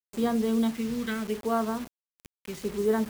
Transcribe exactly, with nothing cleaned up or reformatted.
de una figura adecuada, que se pudieran